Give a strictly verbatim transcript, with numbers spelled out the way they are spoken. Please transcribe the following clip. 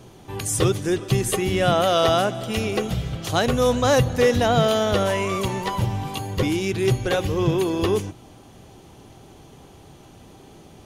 सुध तिसिया की हनुमत लाए पीर प्रभु